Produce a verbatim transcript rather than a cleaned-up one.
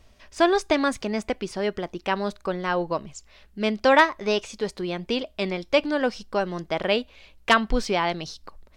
Son los temas que en este episodio platicamos con Lau Gómez, mentora de éxito estudiantil en el Tecnológico de Monterrey, Campus Ciudad de México.